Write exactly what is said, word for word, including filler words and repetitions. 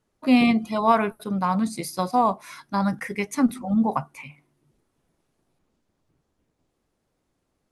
겐 대화를 좀 나눌 수 있어서 나는 그게 참 좋은 것 같아.